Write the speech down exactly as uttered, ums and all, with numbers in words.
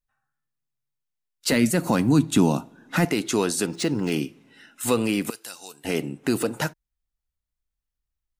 Chạy ra khỏi ngôi chùa, hai thầy chùa dừng chân nghỉ. Vừa nghỉ vừa thở hổn hển. Tư vẫn thắc